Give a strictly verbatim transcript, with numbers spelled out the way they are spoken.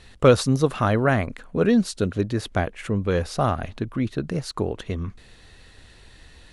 Persons of high rank were instantly dispatched from Versailles to greet and escort him.